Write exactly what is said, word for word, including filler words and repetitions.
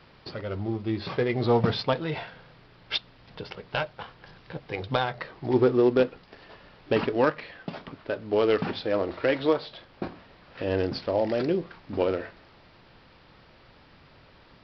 So I got to move these fittings over slightly, just like that. Cut things back, move it a little bit, make it work. Put that boiler for sale on Craigslist, and install my new boiler.